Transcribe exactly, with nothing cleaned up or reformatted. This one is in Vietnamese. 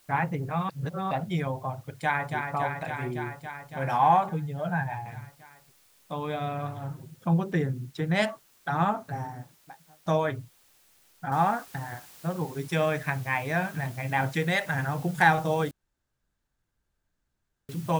Gái thì nó nó đánh nhiều, còn con trai thì không, tại vì hồi đó tôi nhớ là tôi ờ, không có tiền chơi net. Đó là bạn thân tôi, đó là nó rủ đi chơi hàng ngày á, là ngày nào chơi net là nó cũng khao tôi. Chúng tôi